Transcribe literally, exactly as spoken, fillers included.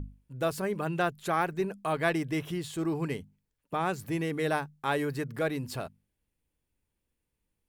दसैँभन्दा चार दिन अगाडिदेखि सुरु हुने पाँच दिने मेला आयोजित गरिन्छ।